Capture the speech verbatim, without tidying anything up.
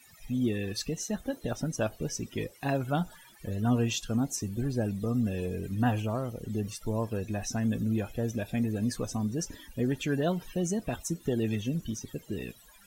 Puis euh, ce que certaines personnes ne savent pas, c'est qu'avant euh, l'enregistrement de ces deux albums euh, majeurs de l'histoire euh, de la scène new-yorkaise de la fin des années soixante-dix, ben Richard Hell faisait partie de Television, puis il s'est fait euh,